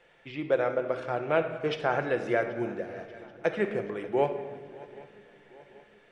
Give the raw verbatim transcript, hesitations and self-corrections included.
ژی بەرامبەر بە خانمان هێشتا هەر لە زیادبووندا. ئەکرێ پێم بڵێی بۆ؟